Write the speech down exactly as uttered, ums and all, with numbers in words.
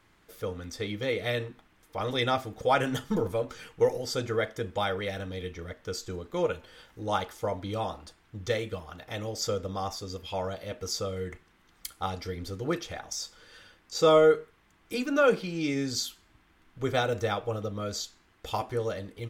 film and T V. And funnily enough, quite a number of them were also directed by reanimated director Stuart Gordon, like From Beyond, Dagon, and also the Masters of Horror episode uh, Dreams of the Witch House. So even though he is, without a doubt, one of the most popular and